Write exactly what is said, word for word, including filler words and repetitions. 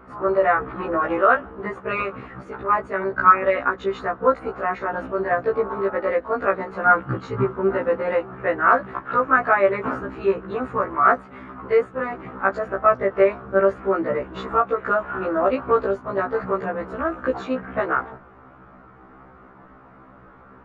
răspunderea minorilor, despre situația în care aceștia pot fi trași la răspundere atât din punct de vedere contravențional cât și din punct de vedere penal, tocmai ca elevii să fie informați despre această parte de răspundere și faptul că minorii pot răspunde atât contravențional cât și penal.